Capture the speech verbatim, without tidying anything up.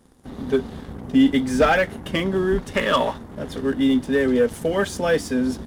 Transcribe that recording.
the, the exotic kangaroo tail. That's what we're eating today. We have four slices